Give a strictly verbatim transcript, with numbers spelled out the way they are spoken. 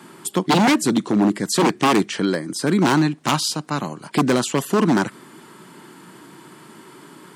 Il mezzo di comunicazione per eccellenza rimane il passaparola, che dalla sua forma